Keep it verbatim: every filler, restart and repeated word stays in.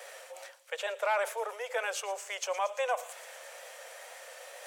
Fece entrare Formica nel suo ufficio, ma appena